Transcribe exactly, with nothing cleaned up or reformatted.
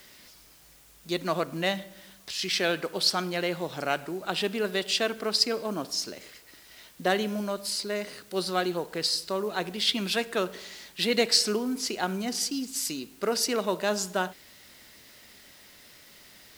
Jednoho dne přišel do osamělého hradu a že byl večer, prosil o nocleh. Dali mu nocleh, pozvali ho ke stolu a když jim řekl, že jde k slunci a měsíci, prosil ho gazda,